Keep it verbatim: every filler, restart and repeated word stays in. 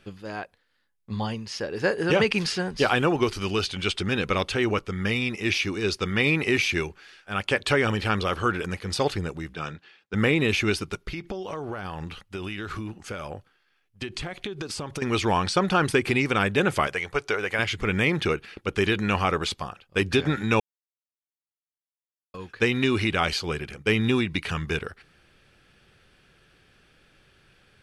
of that mindset. Is that, is that yeah. making sense? Yeah, I know we'll go through the list in just a minute, but I'll tell you what the main issue is. The main issue, and I can't tell you how many times I've heard it in the consulting that we've done, the main issue is that the people around the leader who fell detected that something was wrong. Sometimes they can even identify it. They can put their, they can actually put a name to it, but they didn't know how to respond. They okay. didn't know. Okay. They knew he'd isolated him. They knew he'd become bitter.